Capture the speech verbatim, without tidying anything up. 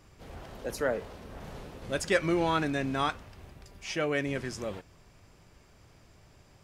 That's right. Let's get Mu on and then not show any of his level.